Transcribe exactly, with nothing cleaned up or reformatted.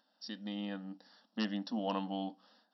Sydney and moving to Warrnambool.